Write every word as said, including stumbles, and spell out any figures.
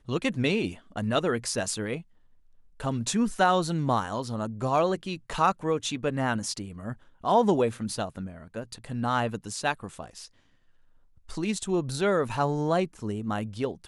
Look at me, another accessory. Come two thousand miles on a garlicky, cockroachy banana steamer, all the way from South America, to connive at the sacrifice. Pleased to observe how lightly my guilt